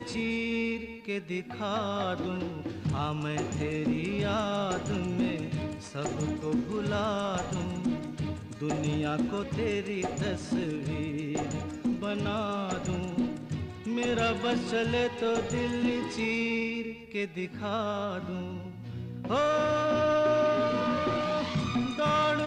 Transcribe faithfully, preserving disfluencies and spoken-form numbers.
चीर के दिखा दूं, हाँ मैं तेरी याद में सबको भुला दूं, दुनिया को तेरी तस्वीर बना दूं। मेरा बस चले तो दिल चीर के दिखा दूं। हो दौड़